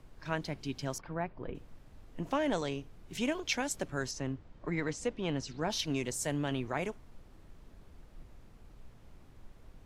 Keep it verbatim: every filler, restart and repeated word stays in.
contact details correctly. And finally, if you don't trust the person, or your recipient is rushing you to send money right away,